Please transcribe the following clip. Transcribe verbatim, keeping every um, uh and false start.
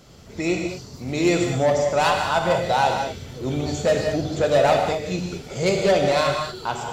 ter mesmo, mostrar a verdade. E o Ministério Público Federal tem que reganhar as